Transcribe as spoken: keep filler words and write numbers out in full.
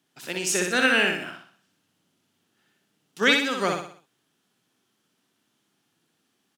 And he says, no, no, no, no, no. Bring the rope.